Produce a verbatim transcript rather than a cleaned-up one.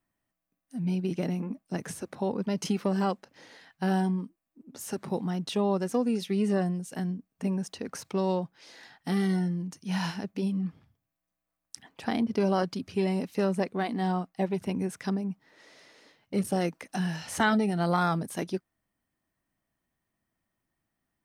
maybe getting like support with my teeth will help um, support my jaw. There's all these reasons and things to explore. And yeah, I've been trying to do a lot of deep healing. It feels like right now everything is coming. It's like uh, sounding an alarm. It's like you're